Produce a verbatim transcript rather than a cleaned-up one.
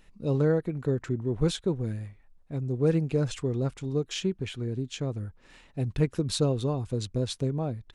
Alaric and Gertrude were whisked away, and the wedding guests were left to look sheepishly at each other, and take themselves off as best they might.